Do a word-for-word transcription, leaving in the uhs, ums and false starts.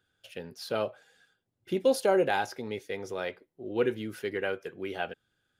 question. So people started asking me things like, what have you figured out that we haven't?